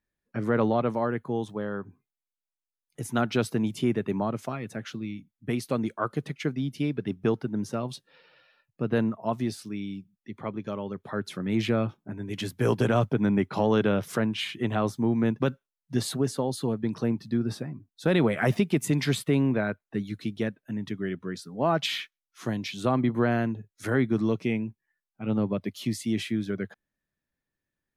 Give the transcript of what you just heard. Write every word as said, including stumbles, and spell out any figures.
I've read a lot of articles where it's not just an E T A that they modify. It's actually based on the architecture of the E T A, but they built it themselves. But then obviously they probably got all their parts from Asia, and then they just build it up and then they call it a French in-house movement. But the Swiss also have been claimed to do the same. So anyway, I think it's interesting that, that you could get an integrated bracelet watch, French zombie brand, very good looking. I don't know about the Q C issues or the